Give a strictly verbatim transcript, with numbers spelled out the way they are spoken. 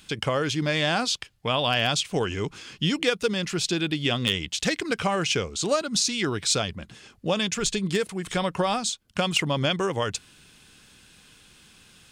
cars, you may ask? Well, I asked for you. You get them interested at a young age. Take them to car shows. Let them see your excitement. One interesting gift we've come across comes from a member of our